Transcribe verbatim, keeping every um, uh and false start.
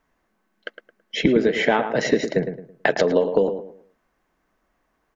She was a shop assistant at the local